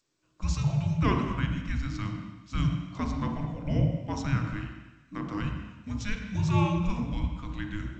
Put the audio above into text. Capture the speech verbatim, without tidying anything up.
Keseudung dalam raini गेजेरजों जों खाजोनाफोरखौल' बासायाखै नाथाय मोनसे मोजां गोहोमबो खोख्लैदों